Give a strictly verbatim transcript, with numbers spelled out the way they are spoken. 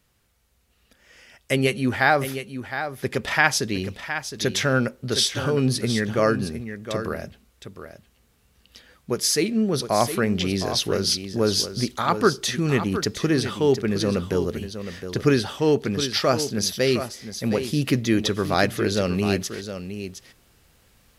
And yet you have, and yet you have the capacity, the capacity to turn the to stones, turn the in, your stones in your garden to bread. To bread. What Satan was what offering Satan Jesus was offering was, Jesus was, was the opportunity, was the opportunity to put his hope in his, his own ability, his own ability, to put his hope and his, his trust and his faith in what he could do to provide for his own needs.